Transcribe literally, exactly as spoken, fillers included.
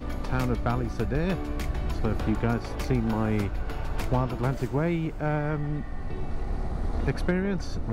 town of Ballysadare. So if you guys have seen my Wild Atlantic Way um, experience,